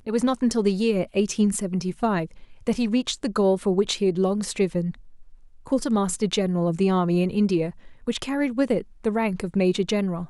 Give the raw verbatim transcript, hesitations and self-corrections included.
It was not until the year eighteen seventy-five that he reached the goal for which he had long striven. Quartermaster General of the Army in India, which carried with it the rank of Major General.